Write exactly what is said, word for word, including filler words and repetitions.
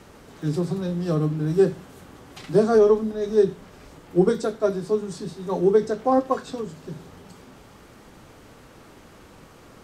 그래서 선생님이 여러분들에게 내가 여러분들에게 오백 자까지 써줄 수 있으니까 오백 자 꽉꽉 채워줄게.